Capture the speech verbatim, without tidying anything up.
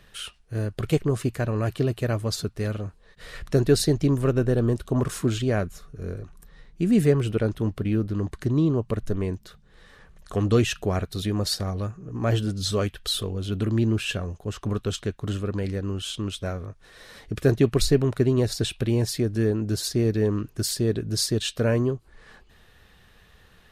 Uh, Porquê é que não ficaram lá? Aquilo é que era a vossa terra. Portanto, eu senti-me verdadeiramente como refugiado. Uh, e vivemos durante um período num pequenino apartamento, com dois quartos e uma sala, mais de dezoito pessoas, a dormir no chão, com os cobertores que a Cruz Vermelha nos, nos dava. E, portanto, eu percebo um bocadinho essa experiência de, de, ser, de, ser, de ser estranho.